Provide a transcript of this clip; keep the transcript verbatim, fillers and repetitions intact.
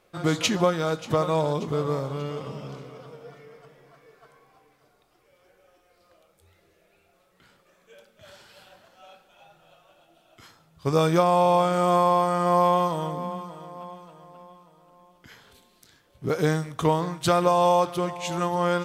به کی باید پناه ببره؟ خدایا و ان كنت لا تكرم